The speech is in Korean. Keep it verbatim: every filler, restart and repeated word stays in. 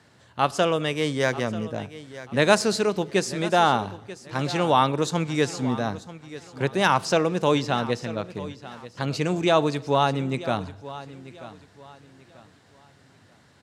압살롬에게 이야기합니다. 내가 스스로 돕겠습니다. 당신은 왕으로 섬기겠습니다. 그랬더니 압살롬이 더 이상하게 생각해요. 당신은 우리 아버지 부하 아닙니까?